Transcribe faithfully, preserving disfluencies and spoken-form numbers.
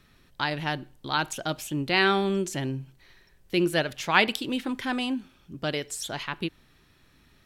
I've had lots of ups and downs and things that have tried to keep me from coming, but it's a happy